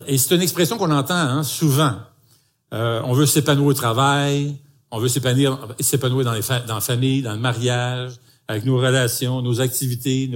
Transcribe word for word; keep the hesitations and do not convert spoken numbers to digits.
Et c'est une expression qu'on entend hein, souvent. Euh, on veut s'épanouir au travail, on veut s'épanouir, s'épanouir dans, les fa- dans la famille, dans le mariage, avec nos relations, nos activités,